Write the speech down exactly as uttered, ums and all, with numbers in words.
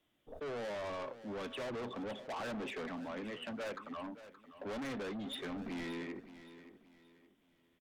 或我交流很多华人的学生吧，因为现在可能国内的疫情比